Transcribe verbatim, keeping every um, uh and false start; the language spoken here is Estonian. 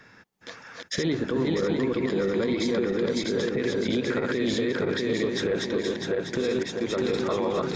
Sellised olukorrad tekitavad välistöötajatele eriti iga tegutsejast tõelist üllatust halvas.